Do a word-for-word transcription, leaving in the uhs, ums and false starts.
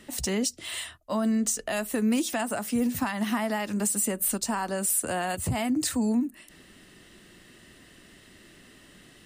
beschäftigt. Und äh, für mich war es auf jeden Fall ein Highlight und das ist jetzt totales äh, Fantum.